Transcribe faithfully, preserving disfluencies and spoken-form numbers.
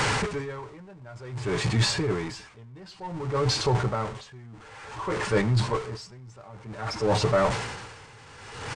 Video in the N A S eight thirty-two series. In this one we're going to talk about two quick things, but it's things that I've been asked a lot about.